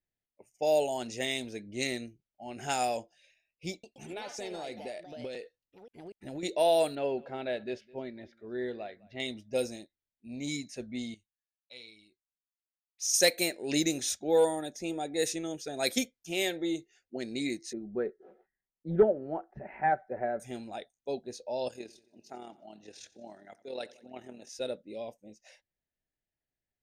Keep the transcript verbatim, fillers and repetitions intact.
fall on James again on how he, I'm not saying it like that, but and we all know kind of at this point in his career, like James doesn't need to be a second leading scorer on a team, I guess, you know what I'm saying? Like he can be when needed to, but you don't want to have to have him like focus all his time on just scoring. I feel like you want him to set up the offense.